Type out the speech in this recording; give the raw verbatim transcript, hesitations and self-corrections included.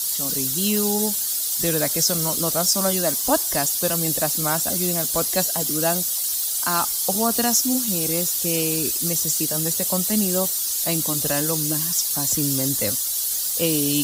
son review. De verdad que eso no, no tan solo ayuda al podcast, pero mientras más ayuden al podcast, ayudan a otras mujeres que necesitan de este contenido a encontrarlo más fácilmente. Eh,